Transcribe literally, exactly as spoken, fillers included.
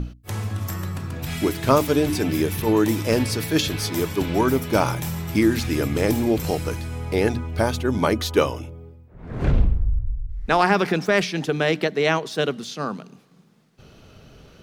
With confidence in the authority and sufficiency of the Word of God, here's the Emmanuel Pulpit and Pastor Mike Stone. Now, I have a confession to make at the outset of the sermon.